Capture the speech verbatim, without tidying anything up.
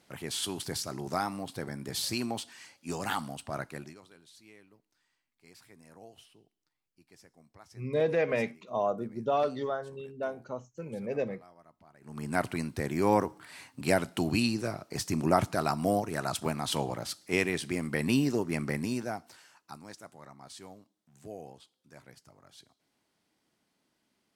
Jesús, te saludamos, te bendecimos y oramos para que el Dios del cielo, que es generoso y que se complace. Ne demek abi? Gıda güvenliğinden kastın ne? Ne demek? Para iluminar tu interior, guiar tu vida, estimularte al amor y a las buenas obras. Eres bienvenido, bienvenida a nuestra programación Voz de Restauración.